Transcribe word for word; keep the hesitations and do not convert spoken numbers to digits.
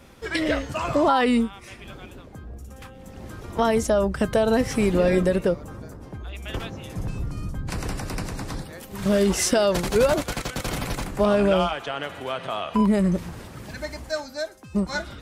भाई भाई साहब खतरनाक सीन भाई इधर तो भाई साहब भाई भाई अचानक हुआ था। कितने उधर